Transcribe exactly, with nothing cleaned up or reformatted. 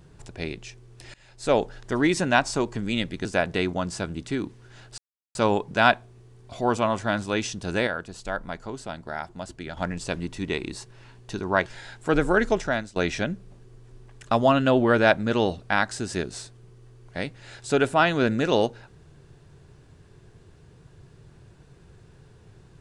of the page. So the reason that's so convenient because that day one seventy-two. So that horizontal translation to there to start my cosine graph must be one hundred seventy-two days to the right. For the vertical translation, I want to know where that middle axis is. Okay, so to find where the middle